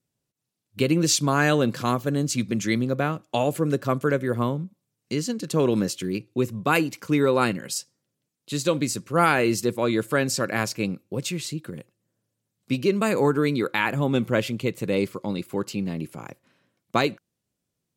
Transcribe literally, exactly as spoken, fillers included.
Getting the smile and confidence you've been dreaming about, all from the comfort of your home, isn't a total mystery with Byte clear aligners. Just don't be surprised if all your friends start asking, what's your secret? Begin by ordering your at-home impression kit today for only fourteen ninety-five. Byte